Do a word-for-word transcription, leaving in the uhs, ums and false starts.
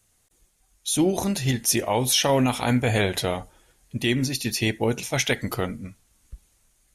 Suchend hielt sie Ausschau nach einem Behälter, in dem sich die Teebeutel verstecken könnten.